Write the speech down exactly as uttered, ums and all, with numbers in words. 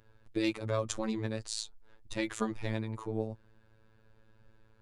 Bake about twenty minutes. Take from pan and cool.